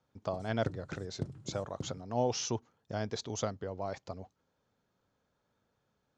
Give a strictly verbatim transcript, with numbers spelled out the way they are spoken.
hinta on energiakriisin seurauksena noussut ja entistä useampi on vaihtanut